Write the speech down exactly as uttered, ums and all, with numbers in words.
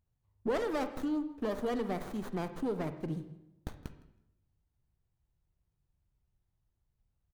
one over two plus one over six na two over three.